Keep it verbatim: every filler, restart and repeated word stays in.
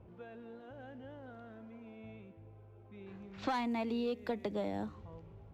Finally ये cut गया।